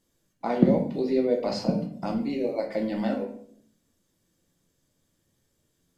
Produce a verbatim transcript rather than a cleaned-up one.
Allò podia haver passat amb vida de Canyamel?